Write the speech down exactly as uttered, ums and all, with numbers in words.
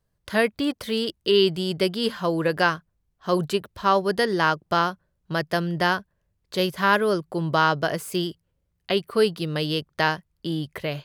Thirty three ꯑꯦ ꯗꯤꯗꯒꯤ ꯍꯧꯔꯒ ꯍꯧꯖꯤꯛ ꯐꯥꯎꯕꯗ ꯂꯥꯛꯄ ꯃꯇꯝꯗ ꯆꯩꯊꯥꯔꯣꯜ ꯀꯨꯝꯕꯥꯕꯥ ꯑꯁꯤ ꯑꯩꯈꯣꯏꯒꯤ ꯃꯌꯦꯛꯇ ꯏꯈ꯭ꯔꯦ꯫